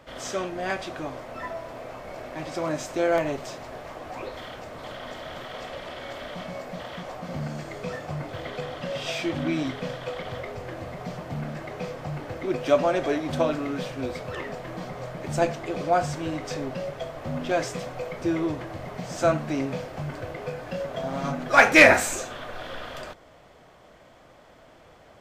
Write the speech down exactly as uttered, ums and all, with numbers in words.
It's so magical. I just want to stare at it. Should we? You would jump on it, but you totally refuse. It's like it wants me to just do something uh, like this.